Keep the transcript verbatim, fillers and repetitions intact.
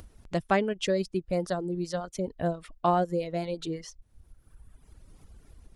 The final choice depends on the resultant of all the advantages.